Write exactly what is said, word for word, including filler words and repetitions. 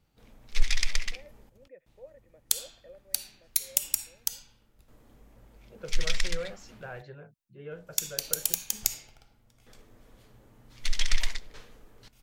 Então, porque Maceió é a cidade, né? E aí a cidade parece que